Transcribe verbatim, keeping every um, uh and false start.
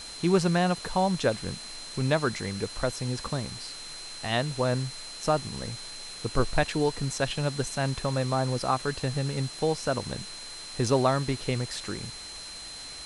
He was a man of calm judgment who never dreamed of pressing his claims, and when, suddenly, the perpetual concession of the San Tome mine was offered to him in full settlement, his alarm became extreme.